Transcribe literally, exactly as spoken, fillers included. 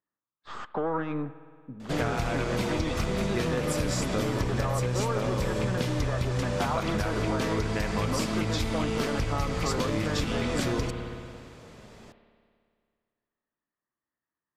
scoring game.